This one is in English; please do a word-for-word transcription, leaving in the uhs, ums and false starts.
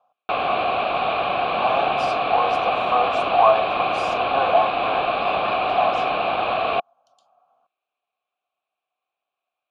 Nance was the first wife of singer-actor David Cassidy.